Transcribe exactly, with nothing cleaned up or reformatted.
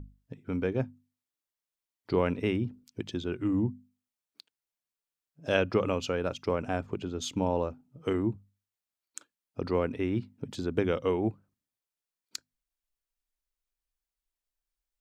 even bigger. Draw an E, which is a U. Uh, draw, no, sorry, that's draw an F, which is a smaller U. I'll draw an E, which is a bigger O.